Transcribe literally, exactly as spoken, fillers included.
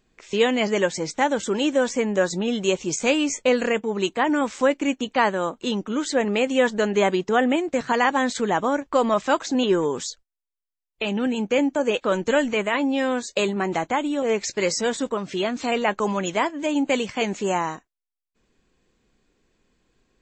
Elecciones de los Estados Unidos en dos mil dieciséis, el republicano fue criticado, incluso en medios donde habitualmente jalaban su labor, como Fox News. En un intento de control de daños, el mandatario expresó su confianza en la comunidad de inteligencia.